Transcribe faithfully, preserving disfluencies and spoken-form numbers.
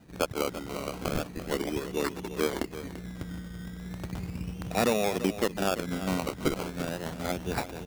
I don't want to be putting out in the